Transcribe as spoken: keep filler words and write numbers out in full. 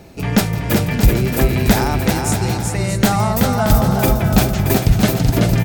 Baby, I've been sleeping all alone.